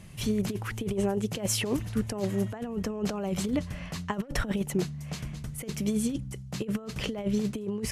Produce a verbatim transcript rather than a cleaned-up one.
puis d'écouter les indications tout en vous baladant dans la ville à votre rythme. Cette visite évoque la vie des mousquetaires